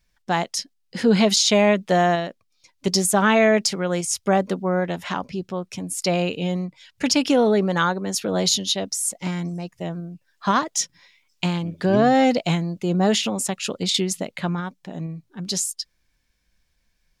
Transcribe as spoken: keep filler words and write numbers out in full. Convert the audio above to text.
but who have shared the the desire to really spread the word of how people can stay in particularly monogamous relationships and make them hot and good, mm-hmm. and the emotional sexual issues that come up. And I'm just,